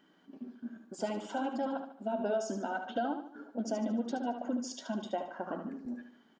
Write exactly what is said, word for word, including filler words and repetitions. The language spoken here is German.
Sein Vater war Börsenmakler und seine Mutter war Kunsthandwerkerin.